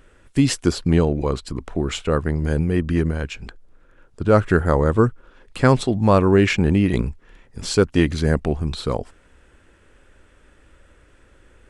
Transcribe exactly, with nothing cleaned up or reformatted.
feast this meal was to the poor starving men may be imagined. The doctor, however, counseled moderation in eating and set the example himself.